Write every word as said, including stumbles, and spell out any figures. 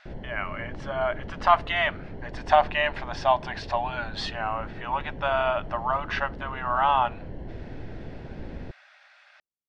You know, it's a, it's a tough game. It's a tough game for the Celtics to lose. You know, if you look at the, the road trip that we were on,